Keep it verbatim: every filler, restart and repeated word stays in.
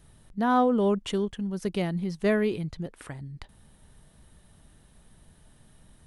Now Lord Chiltern was again his very intimate friend.